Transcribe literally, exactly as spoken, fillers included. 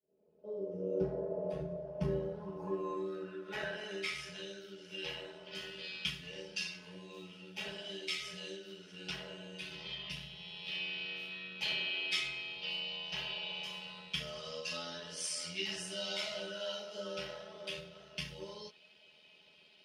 Siz arada